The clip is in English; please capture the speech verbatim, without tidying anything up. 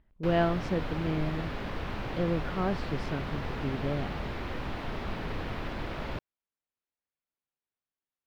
"Well," said the man, "it'll cost you something to do that."